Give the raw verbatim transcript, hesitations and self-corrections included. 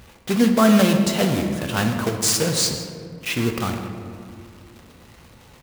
"Didn't my maid tell you that I am called Circe?" she replied.